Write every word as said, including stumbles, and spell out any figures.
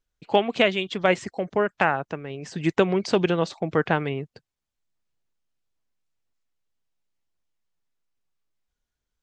E como que a gente vai se comportar também. Isso dita muito sobre o nosso comportamento.